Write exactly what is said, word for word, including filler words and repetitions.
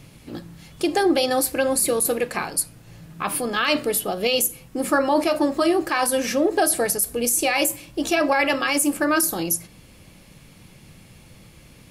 que também não se pronunciou sobre o caso. A FUNAI, por sua vez, informou que acompanha o caso junto às forças policiais e que aguarda mais informações,